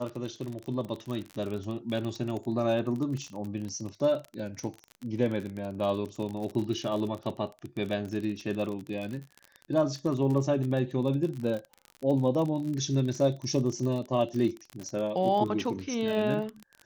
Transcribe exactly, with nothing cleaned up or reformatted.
arkadaşlarım okulda Batum'a gittiler. Ben, son, ben o sene okuldan ayrıldığım için on birinci sınıfta yani çok gidemedim yani, daha doğrusu onu okul dışı alıma kapattık ve benzeri şeyler oldu yani. Birazcık da zorlasaydım belki olabilirdi de olmadı, ama onun dışında mesela Kuşadası'na tatile gittik mesela. Oo, okul çok iyi. Yani.